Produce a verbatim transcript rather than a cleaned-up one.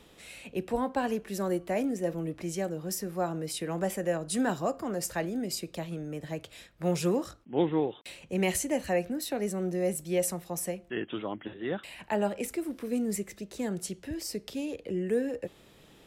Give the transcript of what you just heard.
Et pour en parler plus en détail, nous avons le plaisir de recevoir monsieur l'ambassadeur du Maroc en Australie, monsieur Karim Medrek. Bonjour. Bonjour. Et merci d'être avec nous sur les ondes de S B S en français. C'est toujours un plaisir. Alors, est-ce que vous pouvez nous expliquer un petit peu ce qu'est le